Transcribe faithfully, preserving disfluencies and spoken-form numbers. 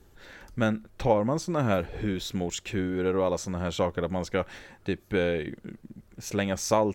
Men tar man såna här husmorskurer och alla såna här saker att man ska typ eh, slänga salt